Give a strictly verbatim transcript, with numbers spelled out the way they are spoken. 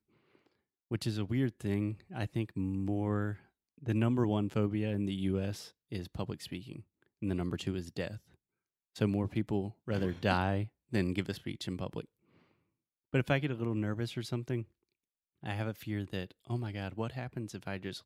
which is a weird thing. I think more, the number one phobia in the U S is public speaking, and the number two is death. So more people rather die than give a speech in public. But if I get a little nervous or something, I have a fear that, oh my God, what happens if I just